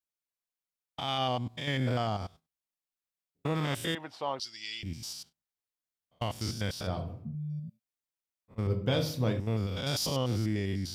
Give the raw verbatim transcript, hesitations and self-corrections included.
Um, and uh, one of my favorite songs of the eighties off this next album. One of the best, like one of the best songs of the eighties.